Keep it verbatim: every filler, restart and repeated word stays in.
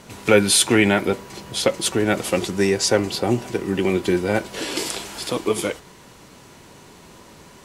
blow the screen out the suck the screen out the front of the uh, Samsung. I don't really want to do that. Stop the